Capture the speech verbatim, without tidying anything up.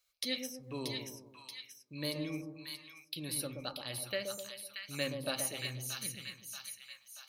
Kirchbourg. Mais nous, qui ne sommes pas Altesse, même pas Sérénissime.